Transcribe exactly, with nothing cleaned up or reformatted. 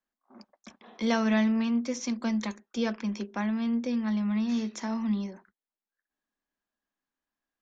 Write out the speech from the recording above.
Laboralmente se encuentra activa principalmente en Alemania y Estados Unidos.